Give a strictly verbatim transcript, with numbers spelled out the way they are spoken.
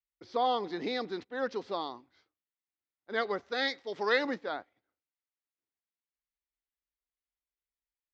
songs and hymns and spiritual songs, and that we're thankful for everything.